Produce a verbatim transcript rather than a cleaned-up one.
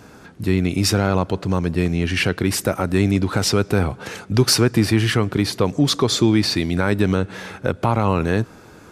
Dejiny Izraela, potom máme dejiny Ježiša Krista a dejiny Ducha Svätého. Duch Svätý s Ježišom Kristom úzko súvisí, my nájdeme paralelne